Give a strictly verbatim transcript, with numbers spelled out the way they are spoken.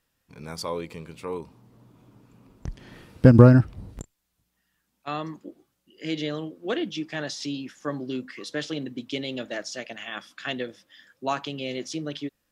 and that's all we can control. Ben Briner. Um, hey, Jalen, what did you kind of see from Luke, especially in the beginning of that second half, kind of locking in? It seemed like he was